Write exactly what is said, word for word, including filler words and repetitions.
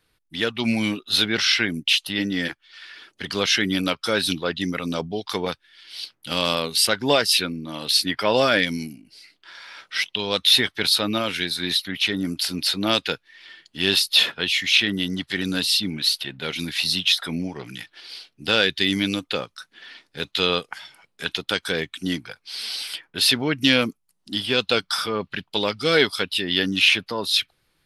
Я думаю, завершим чтение приглашения на казнь Владимира Набокова. Согласен с Николаем, что от всех персонажей, за исключением Цинцинната, есть ощущение непереносимости даже на физическом уровне. Да, это именно так. Это, это такая книга. Сегодня я так предполагаю, хотя я не считал